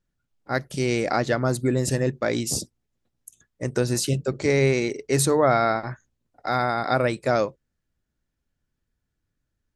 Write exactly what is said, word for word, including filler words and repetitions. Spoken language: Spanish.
a que haya más violencia en el país. Entonces siento que eso va a, arraigado.